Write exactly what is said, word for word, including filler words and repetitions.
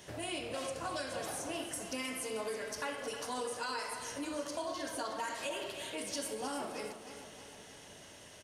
Hey, those colors are snakes dancing over your tightly closed eyes, and you will have told yourself that ache is just love.